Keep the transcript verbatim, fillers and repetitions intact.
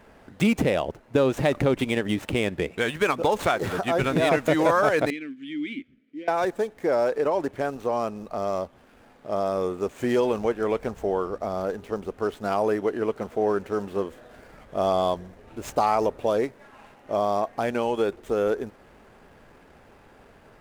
detailed those head coaching interviews can be. Yeah, you've been on both sides of it. You've been on the interviewer and the interviewee. Yeah, I think uh, it all depends on uh, uh, the feel and what you're looking for uh, in terms of personality, what you're looking for in terms of um, the style of play. Uh, I know that uh, in